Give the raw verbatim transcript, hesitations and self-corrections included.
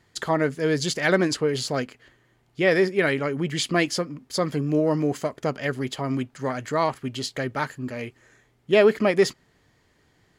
kind of, there was just elements where it was just like, yeah, this, you know, like we just make some something more and more fucked up every time we write a draft. We just go back and go, yeah, we can make this.